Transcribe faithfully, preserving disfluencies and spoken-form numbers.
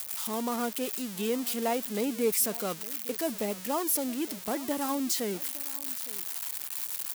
हम अहाँ के ई गेम खेलाइत नहीं देख सकब। एकर बैकग्राउंड संगीत बड़ डराउन छै।